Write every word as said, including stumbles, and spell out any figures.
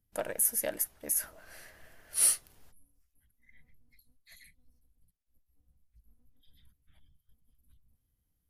para redes sociales, eso.